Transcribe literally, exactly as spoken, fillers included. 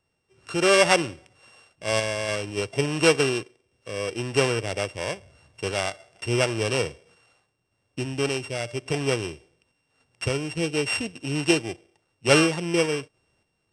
그러한 어, 이제 공적을 어, 인정을 받아서 제가 재작년에 인도네시아 대통령이 전 세계 십일 개국 열한 명을